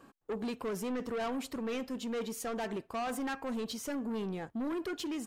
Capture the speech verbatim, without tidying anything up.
O glicosímetro é um instrumento de medição da glicose na corrente sanguínea, muito utilizado